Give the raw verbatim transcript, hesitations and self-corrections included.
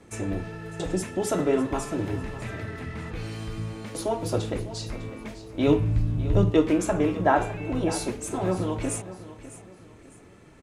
Já fui expulsa do banheiro masculino. Eu sou uma pessoa diferente. E eu, eu, eu tenho que saber lidar com isso, senão eu vou enlouquecer.